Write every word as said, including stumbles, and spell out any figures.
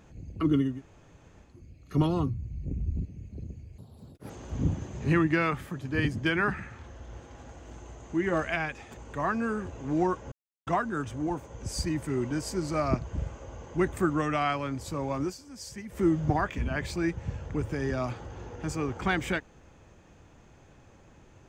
I'm gonna go get, come along. And here we go for today's dinner. We are at Gardner Wharf, Gardner's Wharf Seafood. This is uh, Wickford, Rhode Island. So um, this is a seafood market actually, with a uh, has a clam shack.